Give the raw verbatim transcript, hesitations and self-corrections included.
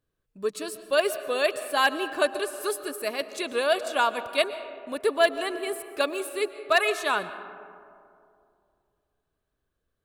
بہٕ چھس پٔزۍ پٲٹھۍ سارنٕے خٲطرٕ سُستہٕ صحت چہ رٲچھ راوٹھٕ کٮ۪ن متبادلن ہنٛز کٔمی سۭتۍ پریشان۔